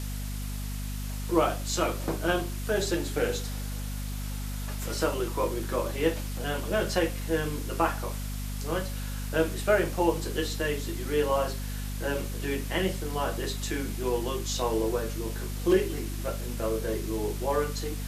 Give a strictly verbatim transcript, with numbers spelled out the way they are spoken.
Right, so um, first things first, let's have a look what we've got here. Um, I'm going to take um, the back off. Right? Um, it's very important at this stage that you realise um, doing anything like this to your lunch sole or wedge will completely invalidate your warranty